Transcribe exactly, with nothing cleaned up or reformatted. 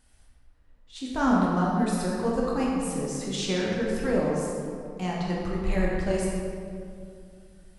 She found among her circle of acquaintances who shared her thrills and had prepared places